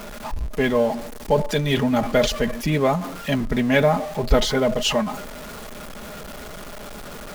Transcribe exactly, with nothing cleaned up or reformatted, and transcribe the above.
però pot tenir una perspectiva en primera o tercera persona.